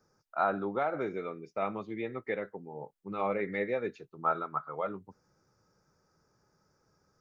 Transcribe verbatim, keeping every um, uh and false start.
al lugar desde donde estábamos viviendo, que era como una hora y media de Chetumal a Mahahual, un poco.